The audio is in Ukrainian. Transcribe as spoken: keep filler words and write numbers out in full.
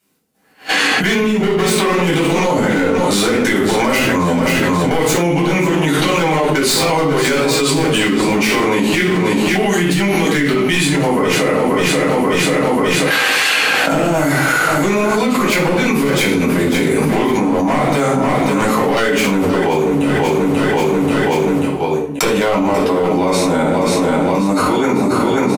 Він ніби без сторонньої допомоги зайти в помешкання, бо в цьому будинку ніхто не мав підстави боятися злодіїв, тому чорний хід був відімкнутий до пізнього вечора, вечора, вечора, вечора. Ви не могли хоча б один вечір не прийти? Буркнула Марта, Марта, не ховаючи невдоволення, невдоволення, невдоволення, невдоволення. Та я, Марта, власне, власне, на хвилин, на хвилин.